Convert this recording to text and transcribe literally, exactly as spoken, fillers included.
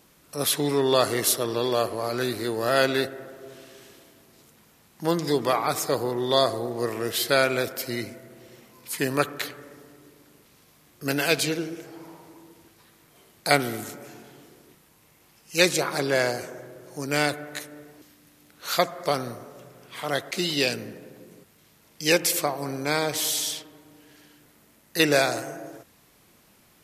رسول الله صلى الله عليه وآله منذ بعثه الله بالرسالة في مكة من أجل أن يجعل هناك خطاً حركياً يدفع الناس إلى